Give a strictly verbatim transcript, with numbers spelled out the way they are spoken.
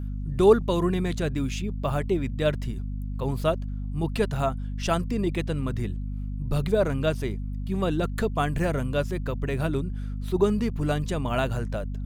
डोल पौर्णिमेच्या दिवशी पहाटे विद्यार्थी कंसात मुख्यतः शांतिनिकेतनमधील भगव्या रंगाचे किंवा लख्ख पांढऱ्या रंगाचे कपडे घालून सुगंधी फुलांच्या माळा घालतात.